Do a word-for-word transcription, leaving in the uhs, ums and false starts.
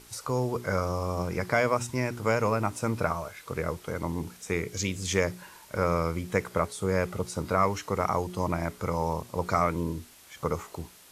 Uh, jaká je vlastně tvoje role na centrále Škody Auto? Jenom chci říct, že uh, Vítek pracuje pro centrálu Škoda Auto, ne pro lokální Škodovku.